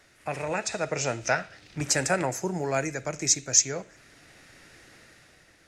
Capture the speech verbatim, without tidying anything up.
El relat s'ha de presentar mitjançant el formulari de participació